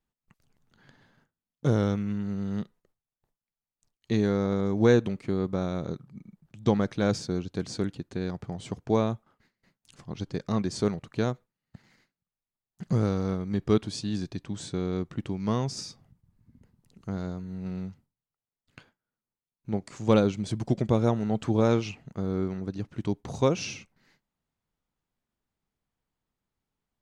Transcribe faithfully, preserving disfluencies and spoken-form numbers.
Hem et heu, ouais, donc heu, bah, dans ma classe, heu, j'étais le seul qui était un peu en surpoids. Enfin, j'étais un des seuls en tout cas. Heu, mes potes aussi, ils étaient tous, heu, plutôt minces. Hem, donc voilà, je me suis beaucoup comparé à mon entourage, heu, on va dire plutôt proche.